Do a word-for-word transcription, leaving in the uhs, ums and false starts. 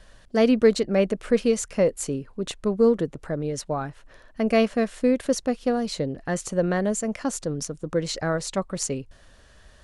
Lady Bridget made the prettiest curtsy, which bewildered the Premier's wife, and gave her food for speculation as to the manners and customs of the British aristocracy.